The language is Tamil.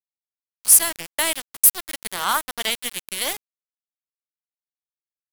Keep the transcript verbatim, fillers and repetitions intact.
சார் ரெண்டாயிரம் புக்ஸ் வந்திருக்குதா நம்ம லைப்ரரிக்கு?